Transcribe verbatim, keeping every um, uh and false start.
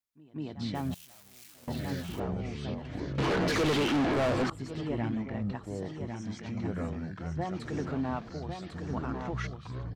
Medkänsla. Skulle det inte existera några klasser? Vem skulle kunna påstå att forskning